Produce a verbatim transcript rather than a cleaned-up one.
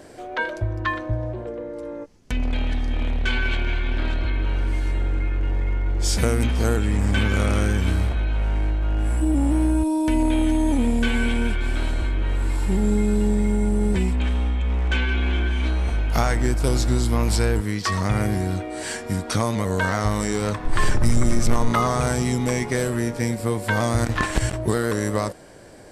seven thirty in the night. Ooh, ooh. I get those goosebumps every time, yeah. You come around, yeah. You ease my mind, you make everything feel fine. Worry about